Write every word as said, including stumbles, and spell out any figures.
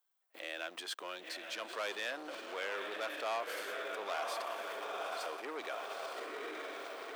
And I'm just going to jump right in where we left off the last time. So here we go.